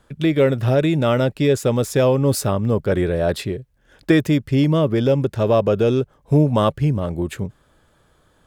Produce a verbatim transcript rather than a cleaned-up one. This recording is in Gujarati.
કેટલીક અણધારી નાણાકીય સમસ્યાઓનો સામનો કરી રહ્યા છીએ, તેથી ફીમાં વિલંબ થવા બદલ હું માફી માંગું છું.